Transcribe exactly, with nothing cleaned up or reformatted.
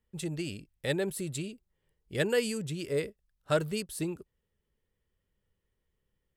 చింది ఎన్ఎంసిజి, ఎన్ఐయుజిఏ, హర్దీప్ సింగ్